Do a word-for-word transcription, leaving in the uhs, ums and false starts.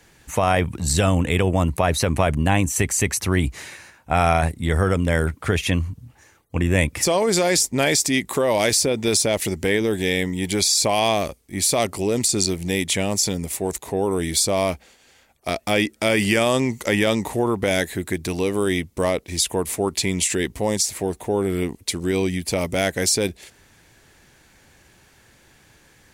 five zone, eight oh one, five seven five, nine six six three. Uh, you heard him there, Christian. What do you think? It's always nice, nice to eat crow. I said this after the Baylor game. You just saw you saw glimpses of Nate Johnson in the fourth quarter. You saw a, a, a young a young quarterback who could deliver. He brought he scored fourteen straight points the fourth quarter to, to reel Utah back. I said